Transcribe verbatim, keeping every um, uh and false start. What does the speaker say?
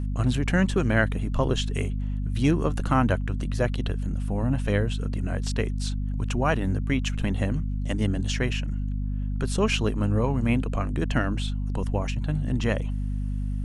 On his return to America, he published a View of the Conduct of the Executive in the Foreign Affairs of the United States, which widened the breach between him and the administration. But socially, Monroe remained upon good terms with both Washington and Jay.